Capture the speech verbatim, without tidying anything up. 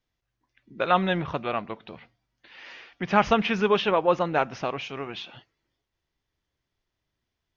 دلم نمیخواد برم دکتر. میترسم چیزی باشه و بازم دردسر رو شروع بشه.